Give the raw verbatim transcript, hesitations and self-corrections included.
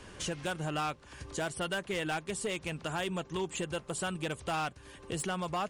दहशतगर्द हलाक। चारसदा के इलाके से एक इंतहाई मतलूब शिद्दत पसंद गिरफ्तार। इस्लामाबाद